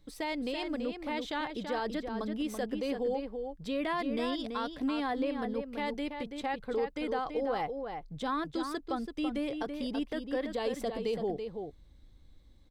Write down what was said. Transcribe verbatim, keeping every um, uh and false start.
कुसै नेह् मनुक्खै शा इजाजत मंगी सकदे हो जेह्ड़ा नेईं आखने आह्‌ले मनुक्खै दे पिच्छै खड़ोते दा होऐ, जां तुस पंक्ति दे अखीरी तक्कर जाई सकदे हो।